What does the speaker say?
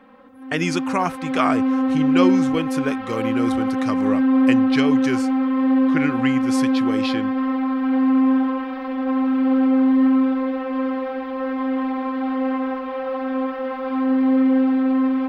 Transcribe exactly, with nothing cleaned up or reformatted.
And he's a crafty guy. He knows when to let go and he knows when to cover up. And Joe just couldn't read the situation.